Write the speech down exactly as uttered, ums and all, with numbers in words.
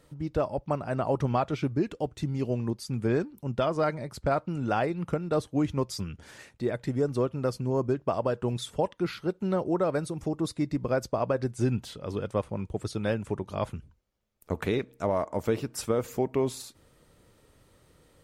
Anbieter, ob man eine automatische Bildoptimierung nutzen will. Und da sagen Experten, Laien können das ruhig nutzen. Deaktivieren sollten das nur Bildbearbeitungsfortgeschrittene oder wenn es um Fotos geht, die bereits bearbeitet sind, also etwa von professionellen Fotografen. Okay, aber auf welche zwölf Fotos